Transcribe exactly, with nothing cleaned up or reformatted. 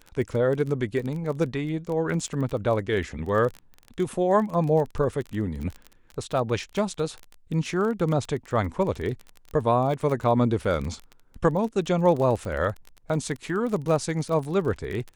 declared in the beginning of the deed or instrument of delegation were, to form a more perfect union, establish justice, ensure domestic tranquillity, provide for the common defense, promote the general welfare, and secure the blessings of liberty